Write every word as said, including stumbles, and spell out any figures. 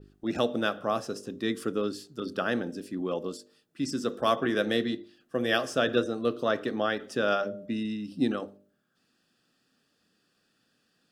we help in that process to dig for those those diamonds, if you will, those pieces of property that maybe from the outside doesn't look like it might uh, be, you know,